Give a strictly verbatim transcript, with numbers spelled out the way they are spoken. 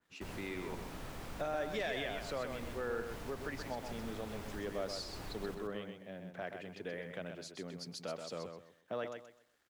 should be. Uh, yeah, yeah. So I mean, we're we're a pretty small team. There's only three of us, so we're brewing and packaging today and kind of just doing some stuff. So I like